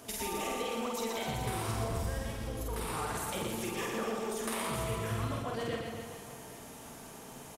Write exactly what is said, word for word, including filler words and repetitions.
Anything, no, what's your name? I'm not one of them.